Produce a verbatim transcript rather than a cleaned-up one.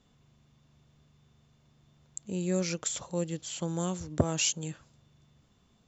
ежик сходит с ума в башне